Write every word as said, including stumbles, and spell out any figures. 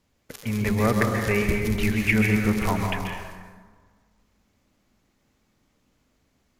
in the work they individually performed.